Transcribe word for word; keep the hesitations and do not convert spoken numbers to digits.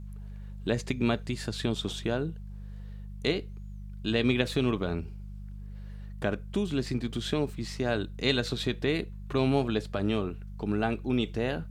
la estigmatización social e la emigración urbana. Car toutes les institutions officielles et la société promouvent l'espagnol comme langue unitaire